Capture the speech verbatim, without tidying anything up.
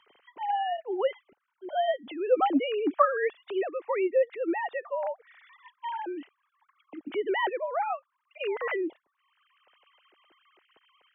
What? Let's do the mundane first, you know, before you go to the magical. Um, do the magical route. And